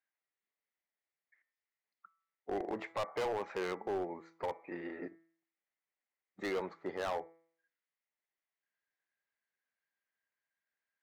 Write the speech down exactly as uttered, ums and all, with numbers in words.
O, o de papel você jogou o stop, digamos que real?